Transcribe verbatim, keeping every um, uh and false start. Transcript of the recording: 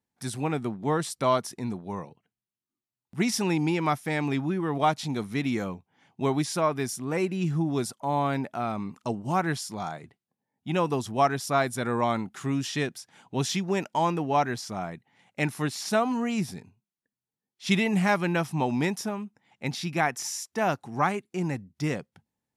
is one of the worst thoughts in the world. Recently, me and my family, we were watching a video where we saw this lady who was on um, a water slide. You know those water slides that are on cruise ships? Well, she went on the water slide, and for some reason, she didn't have enough momentum, and she got stuck right in a dip.